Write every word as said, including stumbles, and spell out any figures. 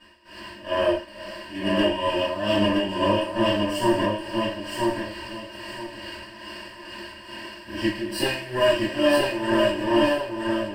You can sing right, you can sing right.